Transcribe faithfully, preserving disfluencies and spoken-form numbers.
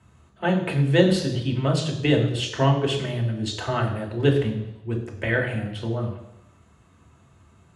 I am convinced that he must have been the strongest man of his time at lifting with the bare hands alone.